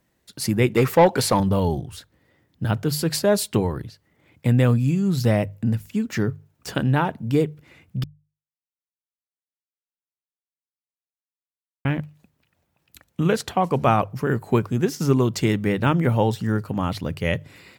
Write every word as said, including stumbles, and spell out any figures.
See, they, they focus on those, not the success stories. And they'll use that in the future to not get, get right. Let's talk about very quickly. This is a little tidbit. I'm your host, Yuri Kamash Laquette.